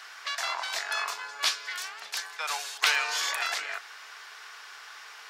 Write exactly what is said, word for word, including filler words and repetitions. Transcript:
That old real shit.